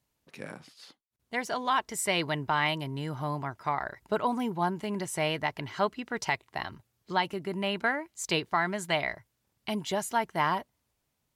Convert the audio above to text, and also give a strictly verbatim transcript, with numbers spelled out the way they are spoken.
Podcasts. There's a lot to say when buying a new home or car, but only one thing to say that can help you protect them. Like a good neighbor, State Farm is there. And just like that,